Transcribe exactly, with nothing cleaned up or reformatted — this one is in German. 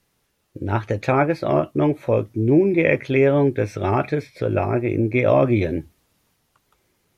Nach der Tagesordnung folgt nun die Erklärung des Rates zur Lage in Georgien.